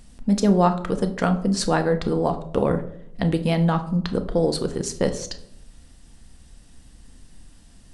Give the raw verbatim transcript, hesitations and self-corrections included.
Mitya walked with a drunken swagger to the locked door and began knocking to the poles with his fist.